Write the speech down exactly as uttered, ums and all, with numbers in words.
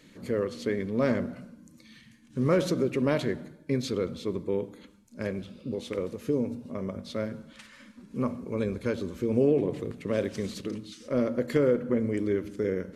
kerosene lamp. And most of the dramatic incidents of the book, and also the film, I might say, not, well, in the case of the film, all of the dramatic incidents, uh, occurred when we lived there.